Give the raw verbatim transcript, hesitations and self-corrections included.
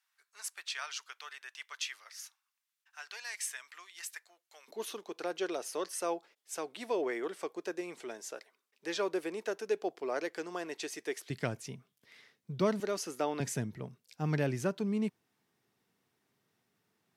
în special jucătorii de tip Achievers. Al doilea exemplu este cu concursuri cu trageri la sorți sau, sau giveaway-uri făcute de influenceri. Deja au devenit atât de populare că nu mai necesită explicații. Doar vreau să-ți dau un exemplu. Am realizat un mini